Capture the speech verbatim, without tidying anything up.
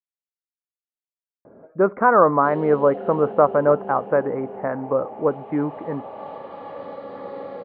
It does kind of remind me of like some of the stuff I know it's outside the A ten, but what Duke and